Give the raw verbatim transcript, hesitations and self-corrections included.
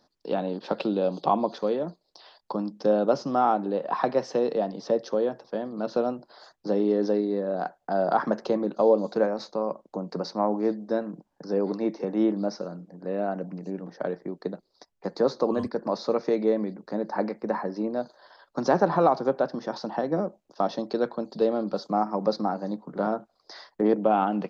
يعني بشكل متعمق شويه. كنت بسمع لحاجه سا... يعني ساد شويه، انت فاهم، مثلا زي زي آه، احمد كامل اول ما طلع يا اسطى كنت بسمعه جدا. زي اغنيه يا ليل مثلا، اللي هي انا ابن ليل ومش عارف ايه وكده. كانت يا اسطى الاغنيه دي اه. كانت مؤثره فيا جامد، وكانت حاجه كده حزينه. كنت ساعتها الحاله العاطفيه بتاعتي مش احسن حاجه، فعشان كده كنت دايما بسمعها وبسمع اغانيه كلها. غير بقى عندك